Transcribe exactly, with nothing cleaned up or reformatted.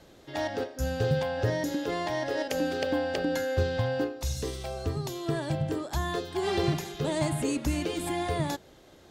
Waktu aku masih bersama